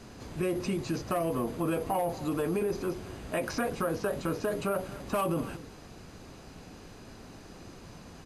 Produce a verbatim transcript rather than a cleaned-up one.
their teachers tell them, or their pastors or their ministers, et cetera, et cetera, et cetera, tell them.